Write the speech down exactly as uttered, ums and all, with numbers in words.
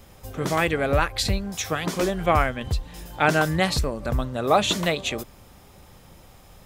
provide a relaxing, tranquil environment and are nestled among the lush nature